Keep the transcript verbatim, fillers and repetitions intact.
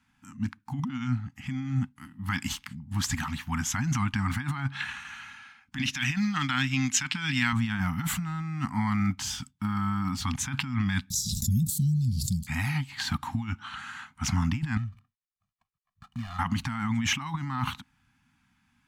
mit Google hin, weil ich wusste gar nicht, wo das sein sollte. Und auf jeden Fall bin ich dahin und da hing ein Zettel, ja, wir eröffnen und äh, so ein Zettel mit hä, so cool, was machen die denn? Ja. Hab mich da irgendwie schlau gemacht.